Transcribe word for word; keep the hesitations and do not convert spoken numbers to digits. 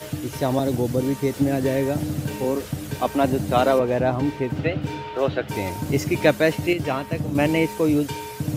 इससे हमारा गोबर भी खेत में आ जाएगा और अपना जो चारा वगैरह हम खेत पे रो सकते हैं। इसकी कैपेसिटी जहाँ तक मैंने इसको यूज़